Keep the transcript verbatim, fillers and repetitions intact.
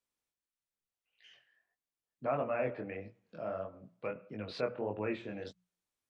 Not a myectomy, um, but, you know, septal ablation is